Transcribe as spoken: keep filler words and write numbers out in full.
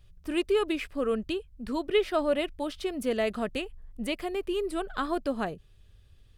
তৃতীয় বিস্ফোরণটি ধুবরি শহরের পশ্চিম জেলায় ঘটে, যেখানে তিনজন আহত হয়।